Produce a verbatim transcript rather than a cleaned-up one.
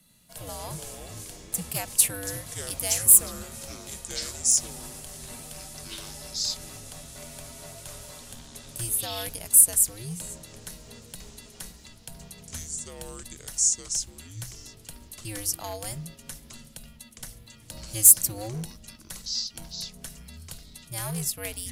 Claw to capture a dinosaur. These are the accessories. These are the accessories. Here's Owen. His tool. Now he's ready